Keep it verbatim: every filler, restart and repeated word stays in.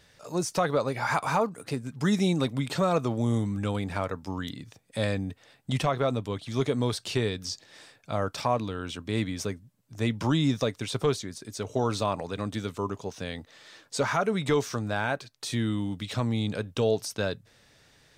let's talk about like how, how, okay, breathing, like we come out of the womb knowing how to breathe. And you talk about in the book, you look at most kids or toddlers or babies, like they breathe like they're supposed to. It's, it's a horizontal. They don't do the vertical thing. So how do we go from that to becoming adults that